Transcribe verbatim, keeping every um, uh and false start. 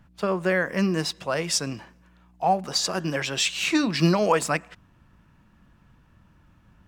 So they're in this place, and all of a sudden there's this huge noise, like